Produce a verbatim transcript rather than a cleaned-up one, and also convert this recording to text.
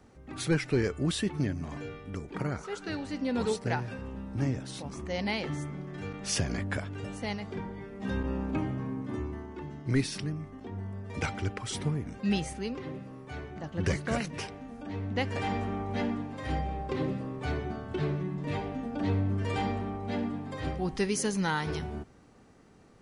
Sve što je usitnjeno do u prah, Sve što je usitnjeno do u prah, nejasno. Postaje nejasno. Seneka. Seneka. Mislim, dakle postojim. Mislim, dakle postojim. Dekart. Dekart. Putevi saznanja.